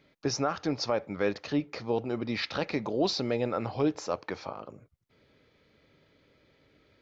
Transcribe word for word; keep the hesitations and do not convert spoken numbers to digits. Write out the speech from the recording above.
Bis nach dem Zweiten Weltkrieg wurden über die Strecke große Mengen an Holz abgefahren.